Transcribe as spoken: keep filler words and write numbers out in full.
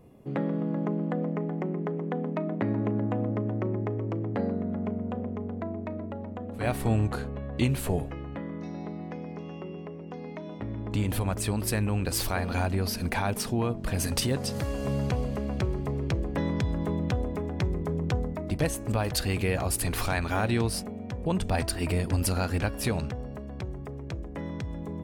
Querfunk Info. Die Informationssendung des Freien Radios in Karlsruhe präsentiert die besten Beiträge aus den freien Radios und Beiträge unserer Redaktion.